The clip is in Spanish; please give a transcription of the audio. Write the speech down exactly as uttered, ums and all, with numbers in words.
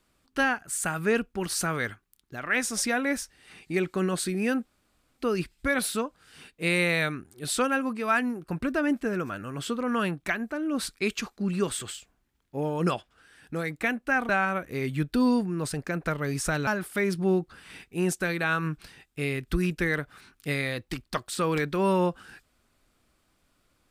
saber por saber. Las redes sociales y el conocimiento disperso eh, son algo que van completamente de lo mano. Nosotros nos encantan los hechos curiosos, o no. Nos encanta dar eh, YouTube, nos encanta revisar al Facebook, Instagram, eh, Twitter, eh, TikTok sobre todo.